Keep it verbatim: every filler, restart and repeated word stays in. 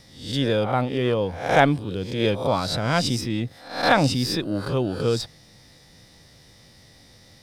记得帮月佑占卜的这个卦象，它其实象棋是五颗五颗。